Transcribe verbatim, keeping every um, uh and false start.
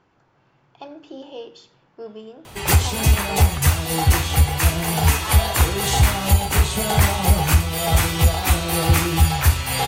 M P H Rubin